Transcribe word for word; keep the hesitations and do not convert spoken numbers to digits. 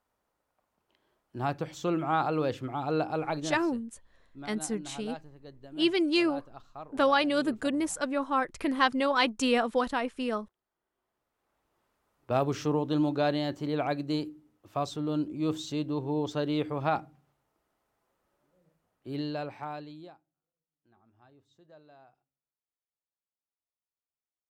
Jones, answered she, even you, though I know the goodness of your heart, can have no idea of what I feel. باب الشروط المقارنة للعقد فصل يفسده صريحها إلا الحالية. نعم ها يفسد